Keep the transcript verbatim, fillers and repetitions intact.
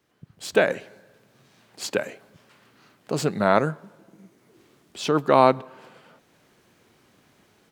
Stay. Stay. Doesn't matter. Serve God